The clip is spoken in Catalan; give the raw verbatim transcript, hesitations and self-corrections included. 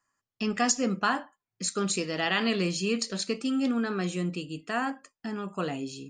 En cas d'empat, es consideraran elegits els que tinguin una major antiguitat en el Col·legi.